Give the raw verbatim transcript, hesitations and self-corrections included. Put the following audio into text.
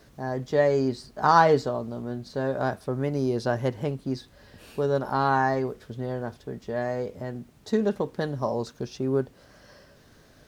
uh, Jay's eyes on them, and so uh, for many years I had hankies with an eye which was near enough to a J, and two little pinholes, because she would